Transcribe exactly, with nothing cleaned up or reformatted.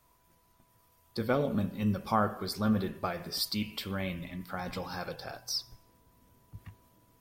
Development in the park was limited by the steep terrain and fragile habitats.